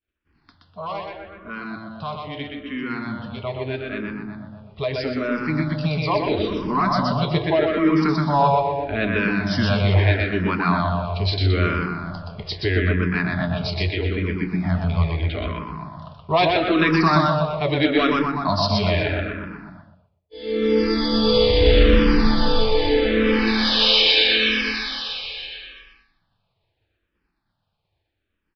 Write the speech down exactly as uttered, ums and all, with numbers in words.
Alright, um, time for you to, to, um, to get on with it and play some uh, finger picking examples. Alright, so we've looked at quite a few so far, and um, should have your hand in one now, just to uh, experiment and, and, and get your finger picking happening on the guitar. Right, until next time, have a good one. I'll see you later.